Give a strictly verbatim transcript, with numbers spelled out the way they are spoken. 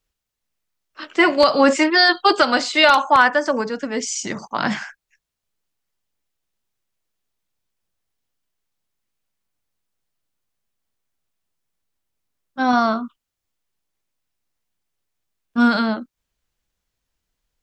对，我我其实不怎么需要画，但是我就特别喜欢。嗯嗯嗯